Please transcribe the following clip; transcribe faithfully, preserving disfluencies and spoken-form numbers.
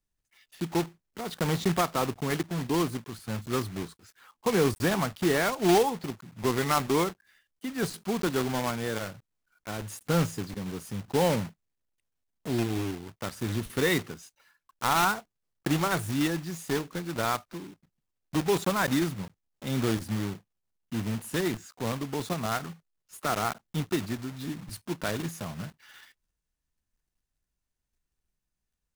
ficou praticamente empatado com ele, com doze por cento das buscas. Romeu Zema, que é o outro governador que disputa de alguma maneira a distância, digamos assim, com o Tarcísio de Freitas, a primazia de ser o candidato do bolsonarismo em dois mil e vinte e seis, quando o Bolsonaro estará impedido de disputar a eleição, né?